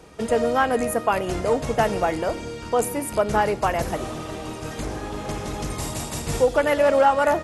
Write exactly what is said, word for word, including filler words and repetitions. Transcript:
पंचगंगा नदीचं पाणी नऊ फुटांनी वाढलं, पस्तीस बंधारे पाण्याखाली. कोकण रेल्वे रुळावर